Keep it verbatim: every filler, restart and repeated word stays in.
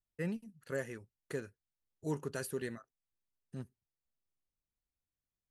تاني وتريح يوم كده. قول، كنت عايز تقول ايه معاك؟